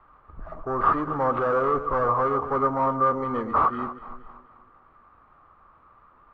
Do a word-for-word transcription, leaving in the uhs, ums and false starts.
پرسید ماجرای کارهای خودمان را می نویسید؟